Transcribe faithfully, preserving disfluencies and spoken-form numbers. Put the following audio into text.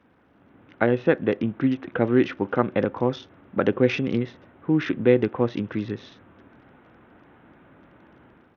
I accept that increased coverage will come at a cost, but the question is, who should bear the cost increases?